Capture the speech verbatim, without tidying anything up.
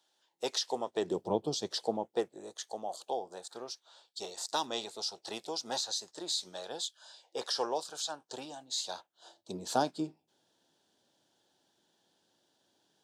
έξι κόμμα πέντε ο πρώτος, έξι κόμμα οκτώ ο δεύτερος και επτά μέγεθος ο τρίτος, μέσα σε τρεις ημέρες εξολόθρευσαν τρία νησιά. Την Ιθάκη,